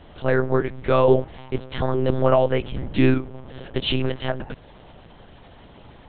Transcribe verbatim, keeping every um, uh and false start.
player where to go. It's telling them what all they can do. Achievements have the